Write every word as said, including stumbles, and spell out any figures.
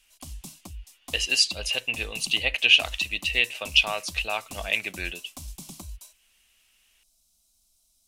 Es ist, als hätten wir uns die hektische Aktivität von Charles Clarke nur eingebildet.